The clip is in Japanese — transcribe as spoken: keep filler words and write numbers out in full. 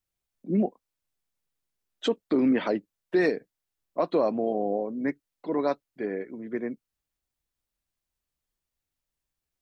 もう、ちょっと海入って、あとはもう寝っ転がって海辺で